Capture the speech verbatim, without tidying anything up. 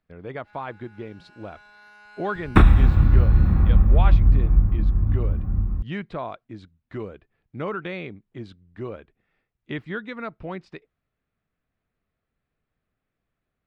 They got five good games left. Oregon is good. Yep. Washington is good. Utah is good. Notre Dame is good. If you're giving up points to